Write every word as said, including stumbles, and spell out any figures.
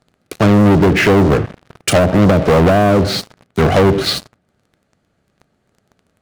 playing with their children, talking about their lives, their hopes,